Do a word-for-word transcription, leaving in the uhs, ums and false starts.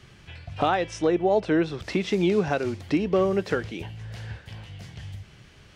Hi, it's Slade Walters teaching you how to debone a turkey.